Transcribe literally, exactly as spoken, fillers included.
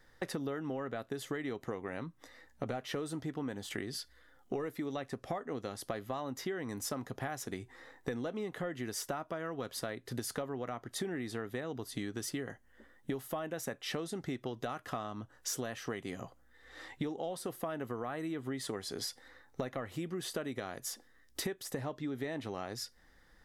like to learn more about this radio program, about Chosen People Ministries, or if you would like to partner with us by volunteering in some capacity, then let me encourage you to stop by our website to discover what opportunities are available to you this year. You'll find us at chosen people dot com slash radio. You'll also find a variety of resources, like our Hebrew study guides, tips to help you evangelize,